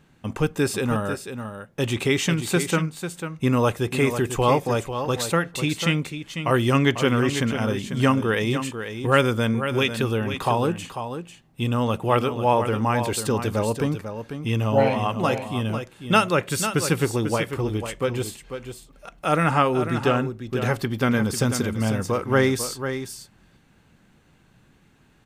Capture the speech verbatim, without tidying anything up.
Um, put this, in, put our this in our education, education system, system, you know, like the K you know, through like twelve, like twelve, like start like teaching, teaching our younger generation, younger generation at a younger, at a age, younger age, rather than rather wait till they're in college. college. You know, like while, you know, the, like while, while their minds while are still developing, still developing, you know, right. um, like you know, like, you know, not like just not specifically, like specifically white privilege, white but just, but just, I don't know how it would be done. It would have to be done in a sensitive manner, but race, race.